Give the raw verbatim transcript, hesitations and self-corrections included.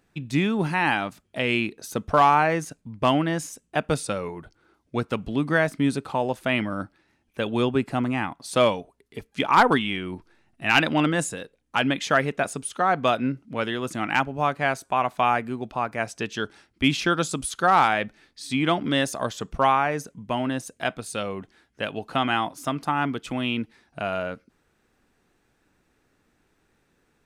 We do have a surprise bonus episode with the Bluegrass Music Hall of Famer that will be coming out. So if I were you and I didn't want to miss it, I'd make sure I hit that subscribe button, whether you're listening on Apple Podcasts, Spotify, Google Podcasts, Stitcher. Be sure to subscribe so you don't miss our surprise bonus episode that will come out sometime between uh,